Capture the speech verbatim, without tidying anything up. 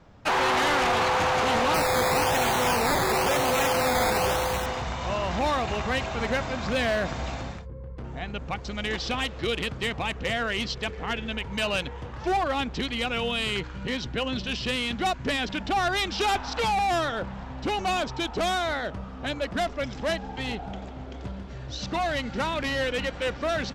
A horrible break for the Griffins there. And the puck's on the near side. Good hit there by Perry. Stepped hard into McMillan. Four on two the other way. Here's Billings to Shane. Drop pass. Tatar in. Shot. Score! Tomas Tatar. And the Griffins break the scoring drought here. They get their first.